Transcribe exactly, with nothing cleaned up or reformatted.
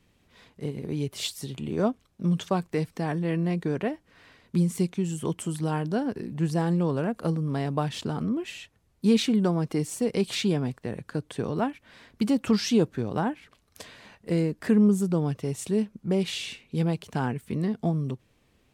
e, yetiştiriliyor. Mutfak defterlerine göre bin sekiz yüz otuzlarda düzenli olarak alınmaya başlanmış. Yeşil domatesi ekşi yemeklere katıyorlar. Bir de turşu yapıyorlar. E, kırmızı domatesli beş yemek tarifini on